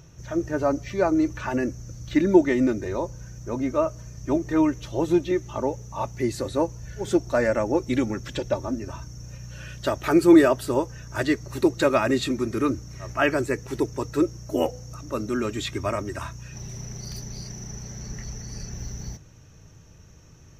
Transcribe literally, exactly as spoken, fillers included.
장태산 휴양림 가는 길목에 있는데요. 여기가 용태울 저수지 바로 앞에 있어서 호숫가야라고 이름을 붙였다고 합니다. 자, 방송에 앞서 아직 구독자가 아니신 분들은 빨간색 구독 버튼 꼭 한번 눌러주시기 바랍니다.